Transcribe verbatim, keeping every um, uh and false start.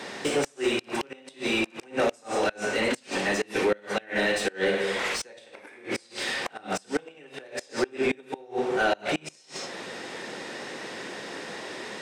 seamlessly put into the wind ensemble as an instrument, as if it were a clarinet or a section of flutes. Um, some really neat effects, a really beautiful uh, piece.